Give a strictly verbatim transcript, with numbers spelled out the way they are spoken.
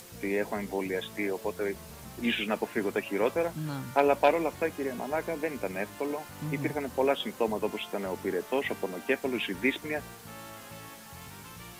ότι έχω εμβολιαστεί, οπότε ίσως να αποφύγω τα χειρότερα. Ναι. Αλλά παρόλα αυτά, κυρία Μανάκα, δεν ήταν εύκολο. Mm-hmm. Υπήρχαν πολλά συμπτώματα, όπως ήταν ο πυρετός, ο πονοκέφαλος, η δύσπνοια.